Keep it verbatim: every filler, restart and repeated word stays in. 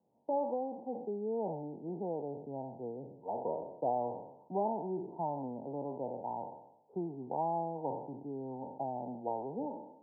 So great to see you and you hear this, Yankee. Likewise. So why don't you tell me a little bit about who you are, what you do, and why you're here?